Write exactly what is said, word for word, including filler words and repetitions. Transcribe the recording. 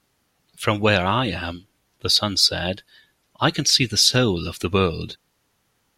"From where I am," the son said, "I can see the soul of the world."